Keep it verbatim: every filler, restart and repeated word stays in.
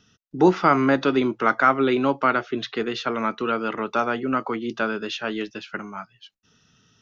Bufa amb mètode implacable i no para fins que deixa la natura derrotada i una collita de deixalles desfermades.